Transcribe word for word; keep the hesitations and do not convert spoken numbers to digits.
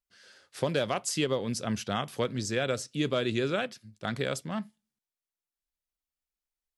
von der Watz hier bei uns am Start. Freut mich sehr, dass ihr beide hier seid. Danke erstmal.